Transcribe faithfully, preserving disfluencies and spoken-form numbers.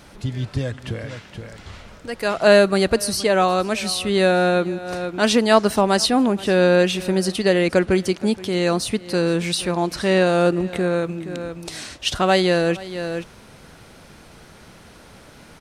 Activité actuelle. D'accord, euh, bon, il n'y a pas de souci. Alors moi je suis euh, ingénieur de formation, donc euh, j'ai fait mes études à l'école polytechnique et ensuite euh, je suis rentrée, euh, donc euh, je travaille... Euh,